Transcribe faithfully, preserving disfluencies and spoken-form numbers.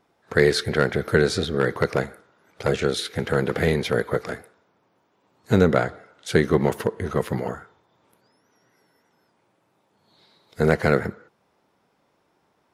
Praise can turn to criticism very quickly. Pleasures can turn to pains very quickly. And then back. So you go more for, you go for more. And that kind of